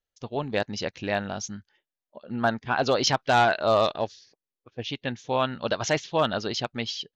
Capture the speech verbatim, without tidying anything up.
Testosteronwert nicht erklären lassen. Und man kann, also ich habe da äh, auf verschiedenen Foren, oder was heißt Foren? Also ich habe mich